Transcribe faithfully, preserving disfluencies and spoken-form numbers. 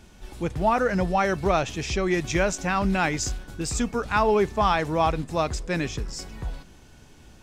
With water and a wire brush to show you just how nice the Super Alloy five Rod and Flux finishes.